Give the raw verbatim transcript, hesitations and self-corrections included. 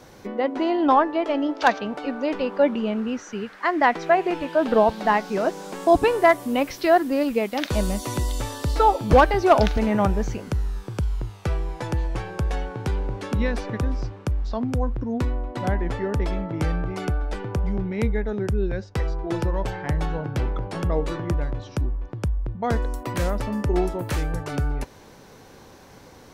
that they'll not get any cutting if they take a D N B seat, and that's why they take a drop that year, hoping that next year they'll get an M S seat. So what is your opinion on the same? Yes, it is somewhat true that if you're taking D N B, you may get a little less exposure of hands-on work. Undoubtedly that is true. But there are some pros of taking a D N B.